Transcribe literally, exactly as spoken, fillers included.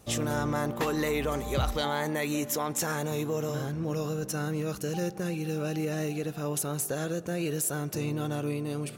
چونم من کل ایران یه وقت به من نگید تو هم تنهایی برو. من مراقبتم یه وقت دلت نگیره ولی اگه گرفت حواسم از دردت نگیره سمت اینا نرو این اموش